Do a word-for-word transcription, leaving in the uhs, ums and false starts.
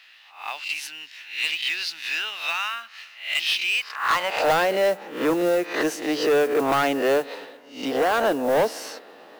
Auf diesem religiösen Wirrwarr entsteht eine kleine, junge christliche Gemeinde, die lernen muss,